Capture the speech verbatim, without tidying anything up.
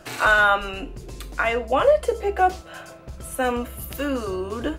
Um, I wanted to pick up some food